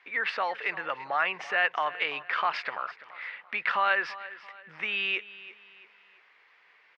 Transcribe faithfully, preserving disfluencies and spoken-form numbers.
yourself into the mindset of a customer, because the